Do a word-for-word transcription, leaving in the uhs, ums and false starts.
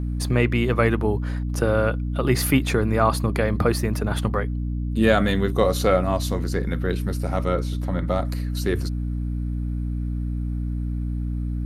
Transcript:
may be available to at least feature in the Arsenal game post the international break? Yeah, I mean, we've got a certain Arsenal visit in the bridge. Mister Havertz is coming back. See if there's